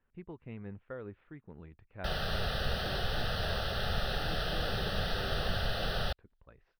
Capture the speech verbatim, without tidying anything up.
People came in fairly frequently to catch took place.